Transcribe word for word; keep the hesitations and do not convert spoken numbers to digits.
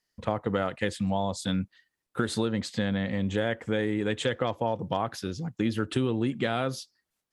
talk about Cason Wallace and Chris Livingston and Jack. They they check off all the boxes. Like, these are two elite guys